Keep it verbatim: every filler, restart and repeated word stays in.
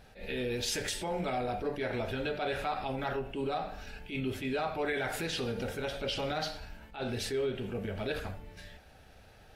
eh, se exponga a la propia relación de pareja a una ruptura inducida por el acceso de terceras personas al deseo de tu propia pareja.